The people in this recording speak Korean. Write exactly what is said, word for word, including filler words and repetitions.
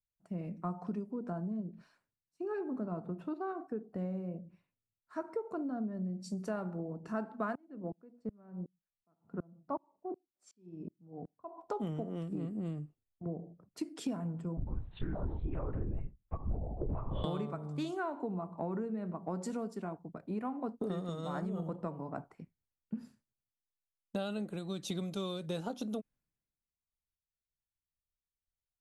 네. 아, 그리고 나는 생각해보니까 나도 초등학교 때 학교 끝나면은 진짜 뭐 다 많이들 먹겠지만 막 그런 떡꼬치, 뭐 응, 응, 컵떡볶이, 응, 응. 뭐 특히 안 좋은 거 슬러시 여름에 막 먹고 막 머리 막 아, 띵하고 막 얼음에 막 어질어질하고 막 이런 응, 것들 좀 많이 응, 응. 먹었던 것 같아. 나는 그리고 지금도 내 사촌